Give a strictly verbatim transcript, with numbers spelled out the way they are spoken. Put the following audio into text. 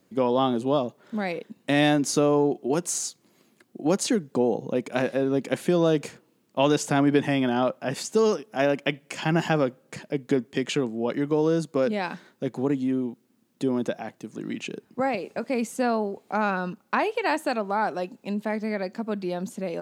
go along as well. Right. And so what's what's your goal? Like I, I like I feel like all this time we've been hanging out, I still I like I kind of have a, a good picture of what your goal is, but yeah. like what are you doing to actively reach it? Right. Okay. So um, I get asked that a lot. Like, in fact, I got a couple of D Ms today.